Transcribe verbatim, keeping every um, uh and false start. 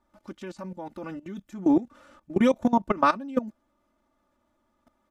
구칠삼공 또는 유튜브 무료 콩 어플 많은 이용